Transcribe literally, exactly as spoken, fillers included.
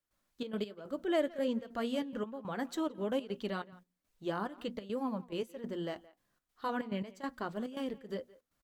என்னுடைய வகுப்புல இருக்கிற இந்த பையன் ரொம்ப மனச்சோர்வோட இருக்கிறான். யாருக்கிட்டையும் அவன் பேசுறதில்ல. அவனை நினைச்சா கவலையா இருக்குது.